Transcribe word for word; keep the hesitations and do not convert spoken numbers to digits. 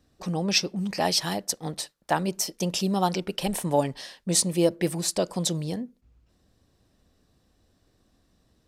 ökonomische Ungleichheit und damit den Klimawandel bekämpfen wollen, müssen wir bewusster konsumieren?